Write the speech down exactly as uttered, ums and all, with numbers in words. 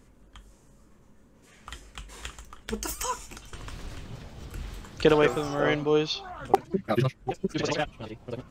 What the fuck? Get away from the Maroon, boys.